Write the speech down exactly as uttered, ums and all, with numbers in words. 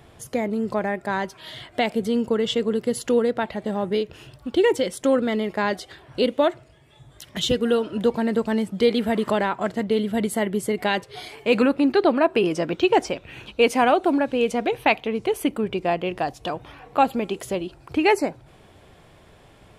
Scanning করার কাজ, packaging করে সেগুলোকে স্টোরে পাঠাতে হবে, ঠিক আছে, স্টোরম্যানের কাজ। এরপর সেগুলো দোকানে দোকানে ডেলিভারি করা, অর্থাৎ ডেলিভারি সার্ভিসের কাজ, এগুলো কিন্তু তোমরা পেয়ে যাবে, ঠিক আছে। এছাড়াও তোমরা পেয়ে যাবে ফ্যাক্টরিতে সিকিউরিটি গার্ডের কাজটাও, কসমেটিক্সেরই, ঠিক আছে।